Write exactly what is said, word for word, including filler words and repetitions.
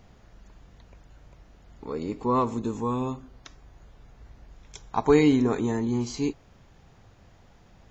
Vous voyez quoi, vous devoir. Après, il y a un lien ici.